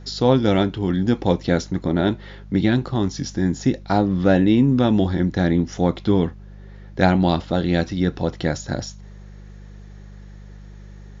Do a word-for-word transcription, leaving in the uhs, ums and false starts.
سال دارن تولید پادکست میکنن میگن کانسیستنسی اولین و مهمترین فاکتور در موفقیت یه پادکست هست.